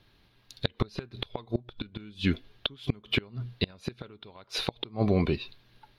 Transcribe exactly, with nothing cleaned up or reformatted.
Elle possède trois groupes de deux yeux, tous nocturnes, et un céphalothorax fortement bombé.